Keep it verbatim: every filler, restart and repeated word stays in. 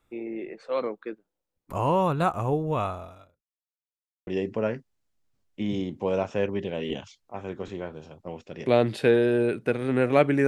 إيه، إثارة وكده. اه لا هو Y ahí por ahí y poder hacer virguerías, hacer cositas de esas, me gustaría. Plan, ser- tener la habilidad